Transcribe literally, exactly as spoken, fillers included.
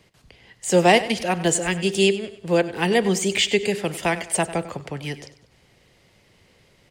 Soweit nicht anders angegeben, wurden alle Musikstücke von Frank Zappa komponiert.